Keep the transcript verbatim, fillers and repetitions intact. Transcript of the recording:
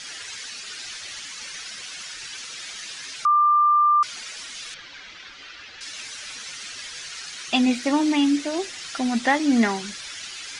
En este momento, como tal, no.